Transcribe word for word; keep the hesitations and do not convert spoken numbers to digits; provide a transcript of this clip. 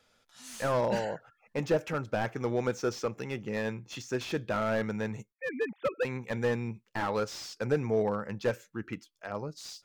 Oh, and Jeff turns back, and the woman says something again. She says Shadime, and then, and then something, and then Alice, and then more. And Jeff repeats, Alice?